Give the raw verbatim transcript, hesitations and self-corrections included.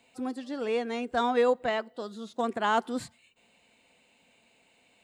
muito de ler, né? Então eu pego todos os contratos